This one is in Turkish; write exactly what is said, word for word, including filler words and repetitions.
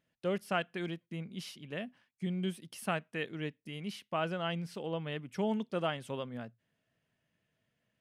dört saatte ürettiğin iş ile gündüz iki saatte ürettiğin iş bazen aynısı olamayabilir. Çoğunlukla da aynısı olamıyor.